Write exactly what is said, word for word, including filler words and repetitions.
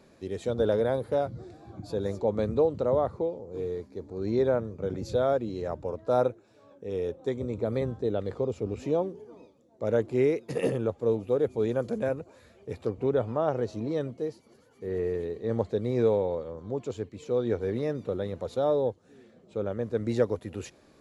Dirección de la granja se le encomendó un trabajo eh, que pudieran realizar y aportar eh, técnicamente la mejor solución para que los productores pudieran tener estructuras más resilientes. Eh, hemos tenido muchos episodios de viento el año pasado, solamente en Villa Constitución.